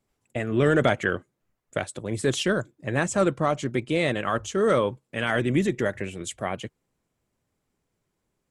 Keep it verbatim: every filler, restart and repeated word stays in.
and learn about your festival? And he said, sure. And that's how the project began. And Arturo and I are the music directors of this project.